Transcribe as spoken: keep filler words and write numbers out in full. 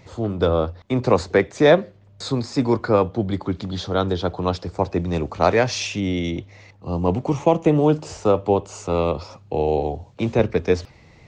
profundă introspecție. Sunt sigur că publicul timișorean deja cunoaște foarte bine lucrarea și mă bucur foarte mult să pot să o interpretez.